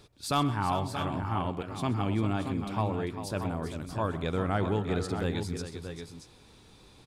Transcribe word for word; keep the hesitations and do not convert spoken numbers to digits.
Somehow, I don't know how, but somehow you and I can tolerate seven hours in a car together, and I will get us to Vegas.